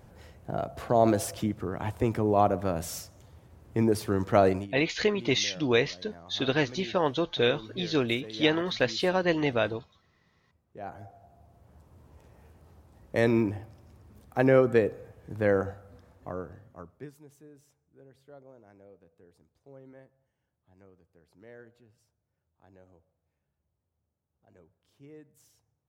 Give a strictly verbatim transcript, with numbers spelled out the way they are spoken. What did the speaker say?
uh, promise keeper. I think a lot of us in this room probably need. À l'extrémité sud-ouest se dressent différentes hauteurs isolées qui annoncent la Sierra del Nevado. Yeah. And I know that there are, are businesses that are struggling. I know that there's employment. I know that there's marriages. I know I know kids